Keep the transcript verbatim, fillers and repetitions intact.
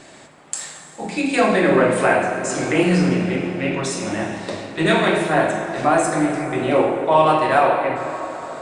O que é um pneu run flat? Assim, bem resumido, bem, bem por cima, né? Pneu run flat é basicamente um pneu qual a lateral é